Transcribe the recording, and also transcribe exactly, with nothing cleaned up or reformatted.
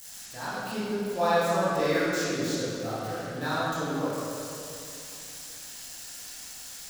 Now keep it quiet for a day or two, said the doctor. And now to work.